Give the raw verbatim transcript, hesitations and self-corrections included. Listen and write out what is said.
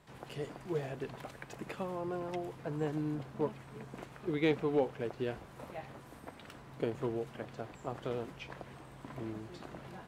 Okay, we're headed back to the car now, and then what? Are we going for a walk later? Yeah. Yeah. Going for a walk later after lunch. And